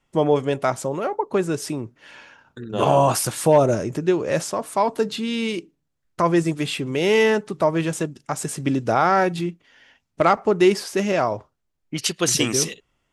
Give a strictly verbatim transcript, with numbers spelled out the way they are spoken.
uma movimentação. Não é uma coisa assim, Não. nossa, fora, entendeu? É só falta de talvez investimento, talvez de acess- acessibilidade para poder isso ser real, E tipo assim, entendeu?